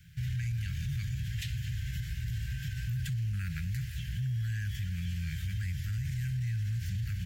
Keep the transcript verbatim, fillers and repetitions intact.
nên nhận không? Nói chung là đẳng cấp khổ luôn ha, thì mọi người có này tới giao lưu cũng tầm